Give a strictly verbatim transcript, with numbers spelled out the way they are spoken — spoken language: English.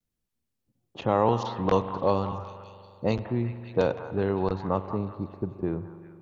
Charles looked on, angry that there was nothing he could do.